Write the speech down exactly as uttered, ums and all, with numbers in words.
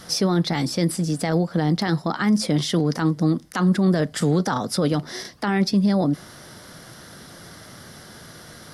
希望展现自己在乌克兰战后安全事务当中当中的主导作用。当然，今天我们